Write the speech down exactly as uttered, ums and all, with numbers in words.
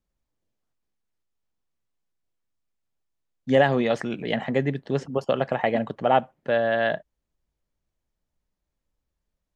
يا لهوي، اصل يعني الحاجات دي بتوصل. بص اقول لك على حاجه، انا كنت بلعب آه،